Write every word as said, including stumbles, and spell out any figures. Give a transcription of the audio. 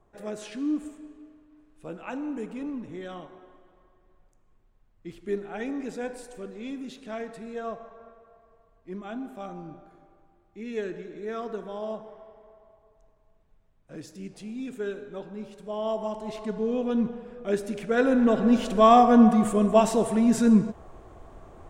was schuf von Anbeginn her. Ich bin eingesetzt von Ewigkeit her im Anfang, ehe die Erde war. Als die Tiefe noch nicht war, ward ich geboren, als die Quellen noch nicht waren, die von Wasser fließen.